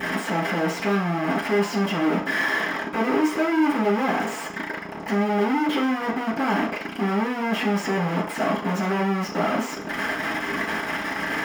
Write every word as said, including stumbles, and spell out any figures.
suffer a strong first injury, but it was there nevertheless, and the imaging led me back in the unusual survey itself as it always was.